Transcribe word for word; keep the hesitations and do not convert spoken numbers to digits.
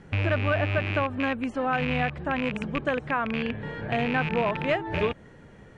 które były efektowne wizualnie jak taniec z butelkami na głowie.